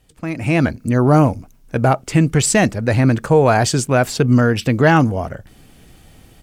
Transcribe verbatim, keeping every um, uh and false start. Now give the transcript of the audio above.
Plant Hammond near Rome. About ten percent of the Hammond coal ash is left submerged in groundwater.